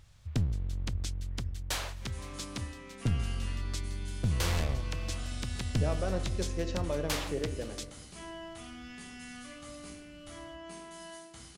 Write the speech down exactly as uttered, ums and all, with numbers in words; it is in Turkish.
Ya ben açıkçası geçen bayram hiçbir yere gidemedim.